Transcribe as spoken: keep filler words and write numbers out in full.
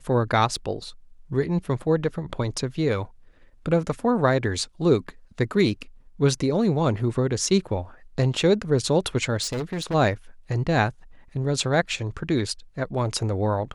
four Gospels, written from four different points of view. But of the four writers, Luke, the Greek, was the only one who wrote a sequel and showed the results which our Savior's life and death and resurrection produced at once in the world.